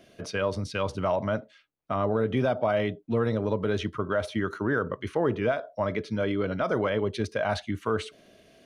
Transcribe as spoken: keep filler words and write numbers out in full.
sales and sales development. Uh, we're going to do that by learning a little bit as you progress through your career. But before we do that, I want to get to know you in another way, which is to ask you first,